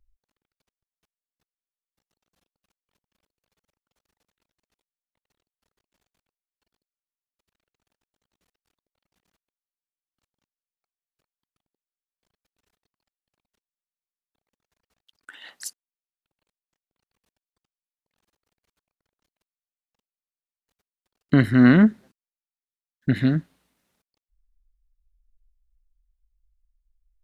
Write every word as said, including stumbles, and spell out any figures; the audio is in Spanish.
Ujú, ujú.